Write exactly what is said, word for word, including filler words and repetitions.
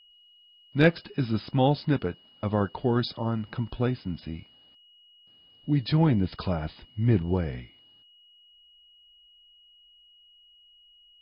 Next is a small snippet of our course on complacency. We join this class midway.